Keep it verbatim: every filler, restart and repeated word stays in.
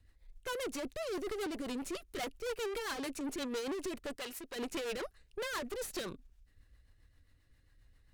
తన జట్టు ఎదుగుదల గురించి ప్రత్యేకంగా ఆలోచించే మేనేజర్తో కలిసి పనిచేయడం నా అదృష్టం.